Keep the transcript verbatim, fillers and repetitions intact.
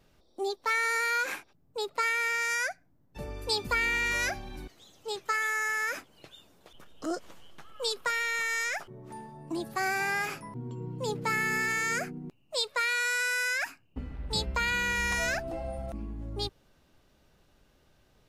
米八，米八，米八，米八，呃，米八，米八，米八，米八，米八，米。